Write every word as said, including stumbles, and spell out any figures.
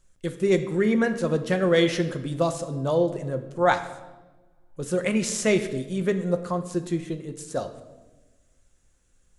If the agreement of a generation could be thus annulled in a breath, was there any safety even in the Constitution itself?